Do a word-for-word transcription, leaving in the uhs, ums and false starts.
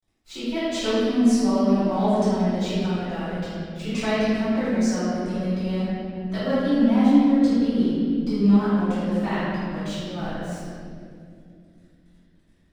She kept choking and swallowing all the time that she thought about it. She tried to comfort herself with the idea that what he imagined her to be did not alter the fact of what she was.